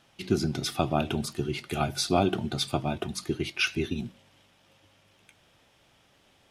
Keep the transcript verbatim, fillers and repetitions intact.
sind das Verwaltungsgericht Greifswald und das Verwaltungsgericht Schwerin.